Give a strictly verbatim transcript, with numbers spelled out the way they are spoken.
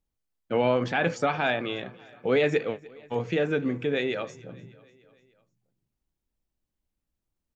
هو مش عارف صراحة يعني. هو ايه أزي... هو في ازيد من كده ايه اصلا؟